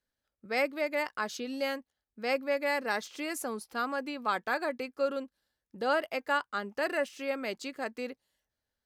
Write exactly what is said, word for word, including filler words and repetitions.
वेगवेगळे आशिल्ल्यान वेगवेगळ्या राष्ट्रीय संस्थांमदीं वाटाघाटी करून दर एका आंतरराष्ट्रीय मॅची खातीर